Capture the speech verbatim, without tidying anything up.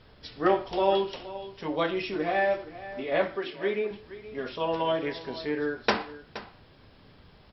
real close to what you should have, the Empress reading, your solenoid is considered